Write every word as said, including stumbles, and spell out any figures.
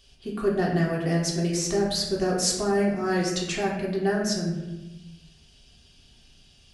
He could not now advance many steps without spying eyes to track and denounce him.